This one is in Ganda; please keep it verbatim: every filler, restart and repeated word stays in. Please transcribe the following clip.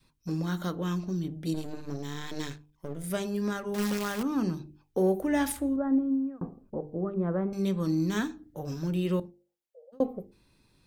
mu mwaka gwa nkumi bbiri mu munaana oluvannyuma lw'omuwala ono okulafuubana ennyo okuwonya banne bonna omuliro.